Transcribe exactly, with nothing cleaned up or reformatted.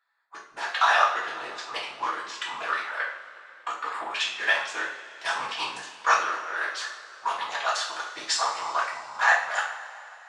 I offered him in so many words to marry her, but before she could answer, down came this brother of hers, running at us with a face on him like a madman.